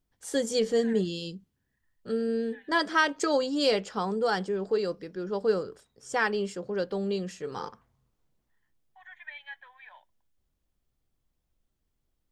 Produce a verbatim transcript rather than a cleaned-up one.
四季分明。嗯，那它昼夜长短就是会有，比比如说会有夏令时或者冬令时吗？欧洲这边应该都有。